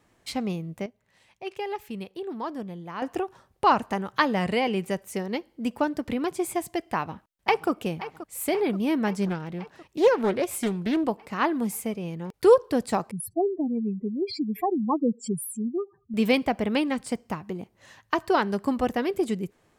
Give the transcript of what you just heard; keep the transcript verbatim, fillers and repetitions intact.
e che alla fine, in un modo o nell'altro, portano alla realizzazione di quanto prima ci si aspettava. Ecco che, se nel mio immaginario io volessi un bimbo calmo e sereno, tutto ciò che spontaneamente riesce di fare in modo eccessivo diventa per me inaccettabile, attuando comportamenti giudiziari.